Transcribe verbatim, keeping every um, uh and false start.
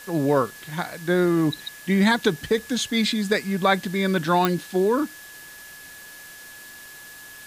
work? How, do do you have to pick the species that you'd like to be in the drawing for?